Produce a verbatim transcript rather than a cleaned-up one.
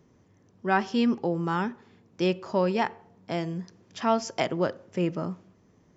Rahim Omar Tay Koh Yat and Charles Edward Faber